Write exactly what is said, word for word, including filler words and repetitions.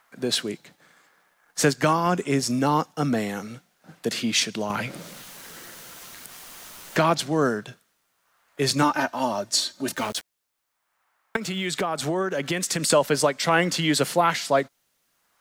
this week. It says, God is not a man that he should lie. God's word is not at odds with God's word. Trying to use God's word against himself is like trying to use a flashlight